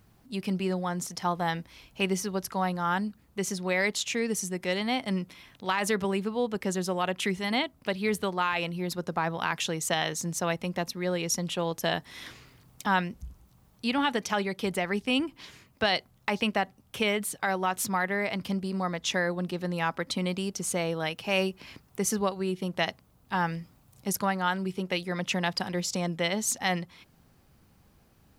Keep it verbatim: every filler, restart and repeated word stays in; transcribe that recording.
You can be the ones to tell them, hey, this is what's going on. This is where it's true. This is the good in it. And lies are believable because there's a lot of truth in it. But here's the lie, and here's what the Bible actually says. And so I think that's really essential to, um, you don't have to tell your kids everything, but I think that kids are a lot smarter and can be more mature when given the opportunity to say, like, hey, this is what we think that um, is going on. We think that you're mature enough to understand this. And